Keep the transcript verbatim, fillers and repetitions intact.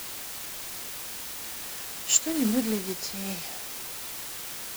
что нибудь для детей